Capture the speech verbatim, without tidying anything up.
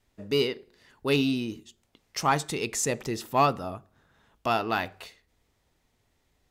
bit where he tries to accept his father, but like